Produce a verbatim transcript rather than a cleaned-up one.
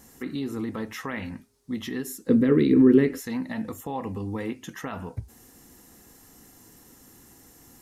very easily by train, which is a very relaxing and affordable way to travel.